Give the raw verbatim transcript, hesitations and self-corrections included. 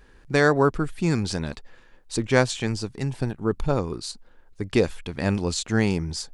There were perfumes in it, suggestions of infinite repose, the gift of endless dreams,